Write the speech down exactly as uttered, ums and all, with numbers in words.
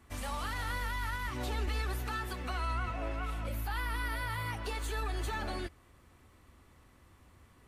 No, I can't be responsible if I get you in trouble.